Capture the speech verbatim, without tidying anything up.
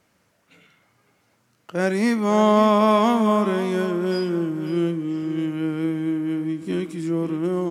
قریباره یک جرعه